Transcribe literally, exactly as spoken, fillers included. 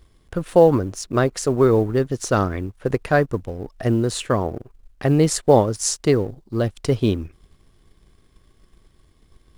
Performance makes a world of its own for the capable and the strong, and this was still left to him.